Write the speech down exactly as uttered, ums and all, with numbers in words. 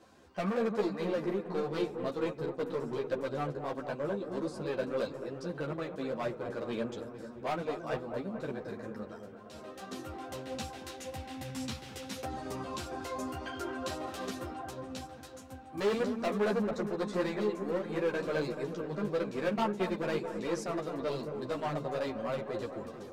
தமிழகத்தில் நீலகிரி, கோவை, மதுரை, திருப்பத்தூர் உள்ளிட்ட பதினான்கு மாவட்டங்களில் ஒரு சில இடங்களில் இன்று கனமழை பெய்ய வாய்ப்பிருக்கிறது என்று வானிலை ஆய்வு மையம் தெரிவித்திருக்கின்றது. மேலும் தமிழகம் மற்றும் புதுச்சேரியில் ஓர் இரு இடங்களில் இன்று முதல் வரும் இரண்டாம் தேதி வரை லேசானது முதல் மிதமானது வரை மழை பெய்யக்கூடும்.